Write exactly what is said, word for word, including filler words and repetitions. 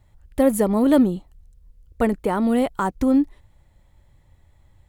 तर जमवलं मी, पण त्यामुळे आतून